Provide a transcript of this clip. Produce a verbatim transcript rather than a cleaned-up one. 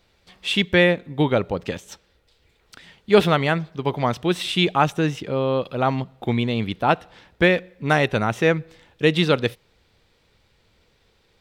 și pe Google Podcasts. Eu sunt Amian, după cum am spus, și astăzi uh, l-am cu mine invitat pe Nae Tănase, regizor de